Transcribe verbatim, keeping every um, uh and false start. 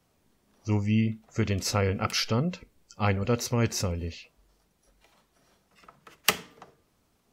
sowie für den Zeilenabstand ein- oder zweizeilig.